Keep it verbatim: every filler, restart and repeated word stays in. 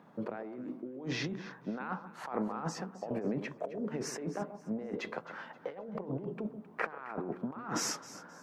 comprar ele hoje na farmácia, obviamente com receita médica. É um produto caro, mas